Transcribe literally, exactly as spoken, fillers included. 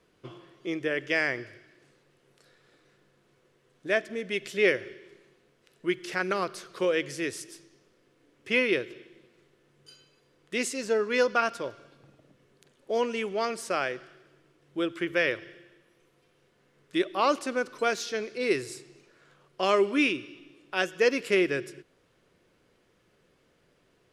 in their gang. Let me be clear. We cannot coexist. Period. This is a real battle. Only one side will prevail. The ultimate question is, are we as dedicated